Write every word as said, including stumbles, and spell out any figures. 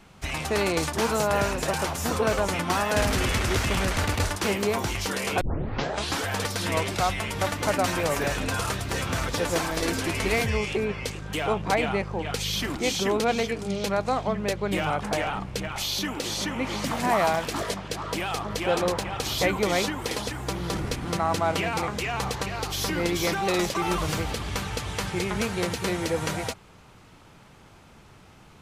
Sí, puto, puto de mi madre, qué bien. No, सब खत्म भी हो गया। अच्छा फिर मैंने इसकी ट्रेन लूटी, तो भाई देखो ये ग्रोजर लेके घूम रहा था और मेरे को नहीं मार पाया। क्या यार, चलो थैंक यू भाई ना मारने के लिए। मेरी गेम प्ले सीरीज बन गई, सीरीज नहीं गेम प्ले वीडियो बन गई।